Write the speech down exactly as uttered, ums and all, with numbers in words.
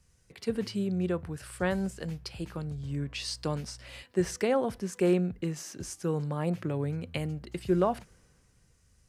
activity, meet up with friends and take on huge stunts. The scale of this game is still mind-blowing, and if you loved